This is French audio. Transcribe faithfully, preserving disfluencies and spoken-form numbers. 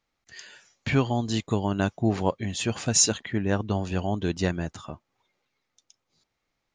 Purandhi Corona couvre une surface circulaire d'environ de diamètre.